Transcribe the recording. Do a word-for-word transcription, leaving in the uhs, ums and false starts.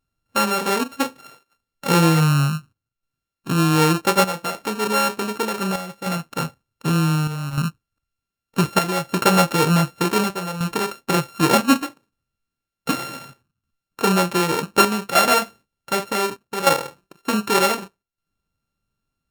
Eh, y he visto como partes de la película que me dicen esto. Y, y sale así como que no sé, tiene como microexpresión. Como que pone cara, ¿cachai? Pero sin querer.